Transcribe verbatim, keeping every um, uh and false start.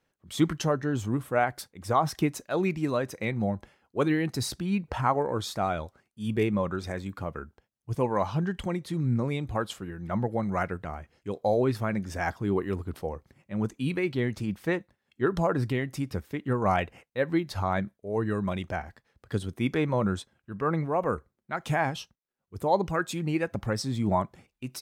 From superchargers, roof racks, exhaust kits, L E D lights, and more, whether you're into speed, power, or style, eBay Motors has you covered. With over one hundred twenty-two million parts for your number one ride or die, you'll always find exactly what you're looking for. And with eBay Guaranteed Fit, your part is guaranteed to fit your ride every time or your money back. Because with eBay Motors, you're burning rubber, not cash. With all the parts you need at the prices you want, it's